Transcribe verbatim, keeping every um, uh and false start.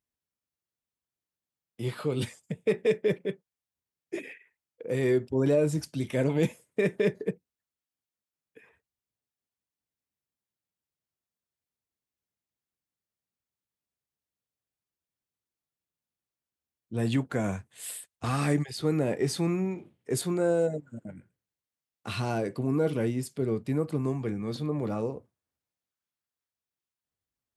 Híjole. Eh, ¿podrías explicarme? La yuca. Ay, me suena. Es un, es una, ajá, como una raíz, pero tiene otro nombre, ¿no? Es un morado.